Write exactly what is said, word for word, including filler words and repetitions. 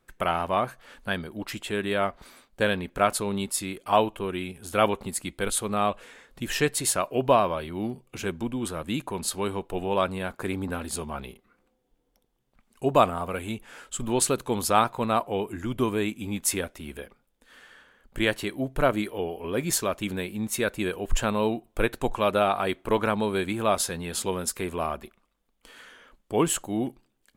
v právach, najmä učitelia, terénni pracovníci, autori, zdravotnícky personál, tí všetci sa obávajú, že budú za výkon svojho povolania kriminalizovaní. Oba návrhy sú dôsledkom zákona o ľudovej iniciatíve. Prijatie úpravy o legislatívnej iniciatíve občanov predpokladá aj programové vyhlásenie slovenskej vlády. Poľsku